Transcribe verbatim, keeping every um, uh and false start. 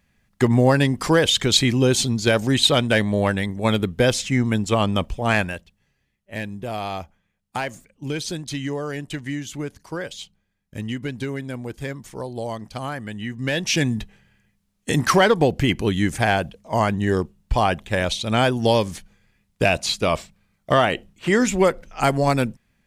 Good morning, Chris, because he listens every Sunday morning, one of the best humans on the planet. And uh, I've listened to your interviews with Chris, and you've been doing them with him for a long time. And you've mentioned incredible people you've had on your podcast, and I love that stuff. All right, here's what I want to